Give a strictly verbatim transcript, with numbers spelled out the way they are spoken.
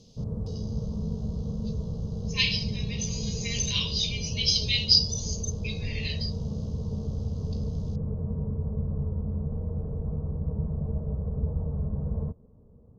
Zeichenverbindungen werden ausschließlich mit gemeldet.